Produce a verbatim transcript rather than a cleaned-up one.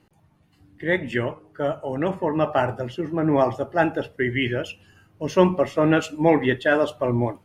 Crec jo que o no forma part dels seus manuals de plantes prohibides o són persones molt viatjades pel món.